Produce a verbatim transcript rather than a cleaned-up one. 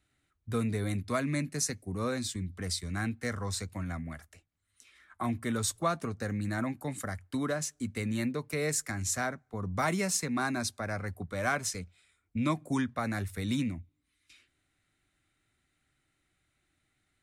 donde eventualmente se curó de su impresionante roce con la muerte. Aunque los cuatro terminaron con fracturas y teniendo que descansar por varias semanas para recuperarse, no culpan al felino.